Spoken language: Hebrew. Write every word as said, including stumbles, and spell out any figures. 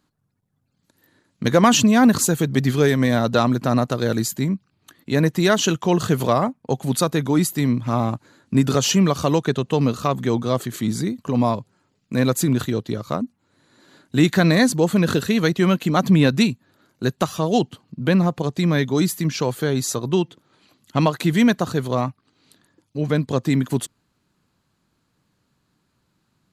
מגמה שנייה נחשפת בדברי ימי האדם לטענת הריאליסטים, היא הנטייה של כל חברה או קבוצת אגואיסטים הנדרשים לחלוק את אותו מרחב גיאוגרפי פיזי, כלומר נאלצים לחיות יחד, להיכנס באופן הכרחי והייתי אומר כמעט מיידי לתחרות בין הפרטים האגואיסטים שואפי ההישרדות, המרכיבים את החברה ובין פרטים מקבוצות.